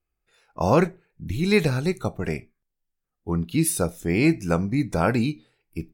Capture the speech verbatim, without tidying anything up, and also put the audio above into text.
और ढीले ढाले कपड़े, उनकी सफेद लंबी दाढ़ी